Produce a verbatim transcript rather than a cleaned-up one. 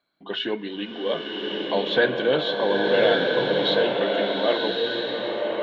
L'educació bilingüe, els centres elaboraran el disseny particular del currículum.